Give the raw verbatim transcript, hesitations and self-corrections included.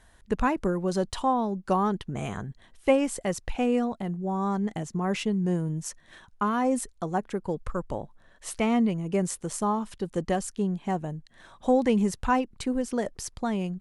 The piper was a tall, gaunt man, face as pale and wan as Martian moons, eyes electrical purple, standing against the soft of the dusking heaven, holding his pipe to his lips, playing,